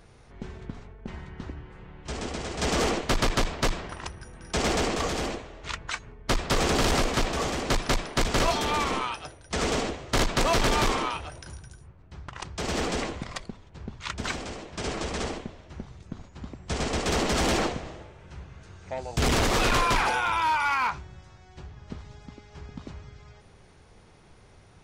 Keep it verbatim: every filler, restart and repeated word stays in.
Follow. Ah!